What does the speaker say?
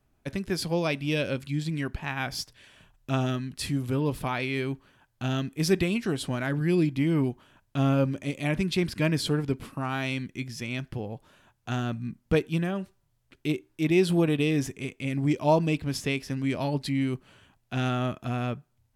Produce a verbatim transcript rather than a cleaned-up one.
I think this whole idea of using your past um, to vilify you um, is a dangerous one. I really do. Um, and, and I think James Gunn is sort of the prime example. Um, but, you know, it it is what it is. It, and we all make mistakes, and we all do uh, uh,